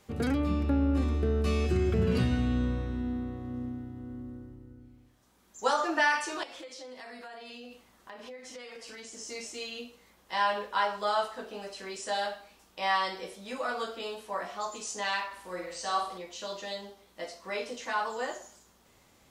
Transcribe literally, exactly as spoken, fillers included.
Welcome back to my kitchen, everybody. I'm here today with Teresa Soucy, and I love cooking with Teresa. And if you are looking for a healthy snack for yourself and your children that's great to travel with,